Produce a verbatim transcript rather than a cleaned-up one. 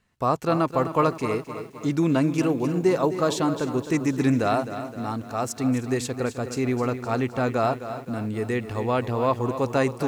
ಪಾತ್ರನ ಪಡ್ಕೊಳಕ್ಕೆ ಇದು ನಂಗಿರೋ ಒಂದೇ ಅವಕಾಶ ಅಂತ ಗೊತ್ತಿದ್ದಿದ್ರಿಂದ ನಾನ್ ಕಾಸ್ಟಿಂಗ್ ನಿರ್ದೇಶಕ್ರ ಕಚೇರಿ ಒಳಗ್ ಕಾಲಿಟ್ಟಾಗ ನನ್ ಎದೆ ಢವ ಢವ ಹೊಡ್ಕೊತಾ ಇತ್ತು.